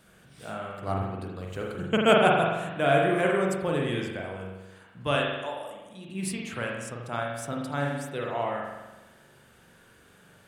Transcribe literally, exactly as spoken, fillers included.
Um, a lot of people didn't like Joker. No, every, everyone's point of view is valid. But uh, you, you see trends sometimes. Sometimes there are